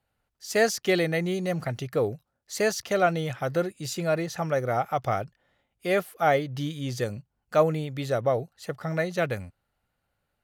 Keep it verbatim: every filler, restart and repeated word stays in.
Chess गेलेनायनि नेमखान्थिखौ chess खेलानि हादोर इसिङारि सामलायग्रा आफाद एफ आइ डि इ जों गावनि बिजाबाव सेबखांनाय जादों।